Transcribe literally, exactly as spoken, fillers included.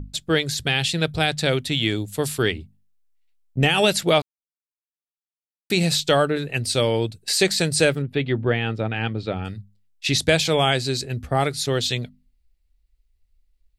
brings Smashing the Plateau to you for free. Now let's welcome. Sophie has started and sold six and seven figure brands on Amazon. She specializes in product sourcing